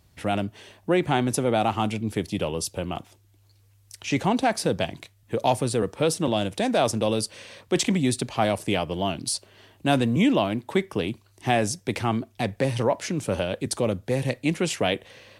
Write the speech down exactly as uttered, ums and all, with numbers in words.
per annum, repayments of about one hundred fifty dollars per month. She contacts her bank, who offers her a personal loan of ten thousand dollars, which can be used to pay off the other loans. Now, the new loan quickly has become a better option for her. It's got a better interest rate,